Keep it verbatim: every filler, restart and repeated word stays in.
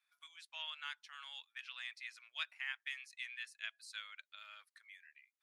foosball and nocturnal vigilantism. What happens in this episode of Community?